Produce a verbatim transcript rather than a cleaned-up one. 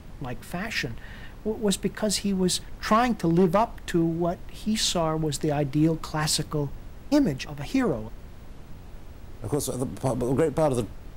like fashion was because he was trying to live up to what he saw was the ideal classical image of a hero. Of course, the, a great part of the